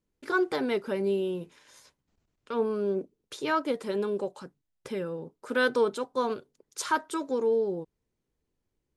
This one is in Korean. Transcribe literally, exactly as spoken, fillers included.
시간 때문에 괜히 좀 피하게 되는 것 같아요. 그래도 쪼끔 차 쪽으로